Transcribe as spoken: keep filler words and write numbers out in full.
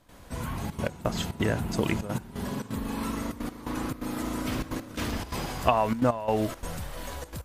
That's, yeah, totally fair. Oh no.